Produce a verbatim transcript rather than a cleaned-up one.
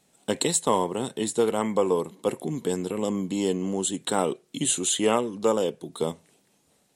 Aquesta obra és de gran valor per comprendre l'ambient musical i social de l'època.